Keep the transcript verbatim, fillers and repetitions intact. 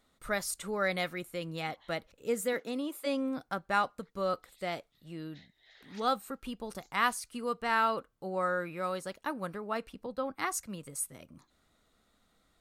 press tour and everything yet, but is there anything about the book that you'd love for people to ask you about, or you're always like, I wonder why people don't ask me this thing?